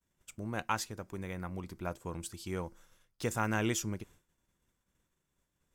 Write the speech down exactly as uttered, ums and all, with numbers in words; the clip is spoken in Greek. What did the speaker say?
ας πούμε, άσχετα που είναι ένα multi-platform στοιχείο, και θα αναλύσουμε και